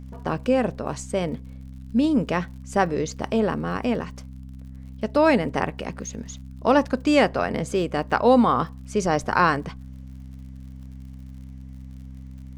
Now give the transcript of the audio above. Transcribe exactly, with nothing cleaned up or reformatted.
saattaa kertoa sen, minkä sävyistä elämää elät. Ja toinen tärkeä kysymys. Oletko tietoinen siitä, että omaa sisäistä ääntä